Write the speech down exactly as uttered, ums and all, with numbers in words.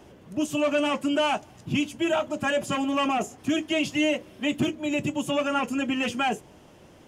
Bu slogan altında hiçbir haklı talep savunulamaz. Türk gençliği ve Türk milleti bu slogan altında birleşmez.